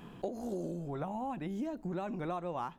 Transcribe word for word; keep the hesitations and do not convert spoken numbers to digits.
โอ้โหรอดไอ้เหี้ยกูรอดมึงก็รอดปะวะ